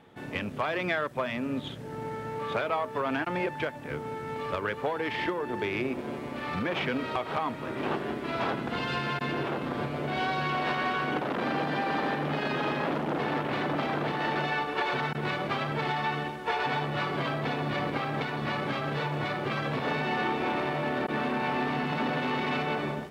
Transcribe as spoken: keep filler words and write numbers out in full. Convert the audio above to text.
In fighting airplanes set out for an enemy objective, the report is sure to be mission accomplished.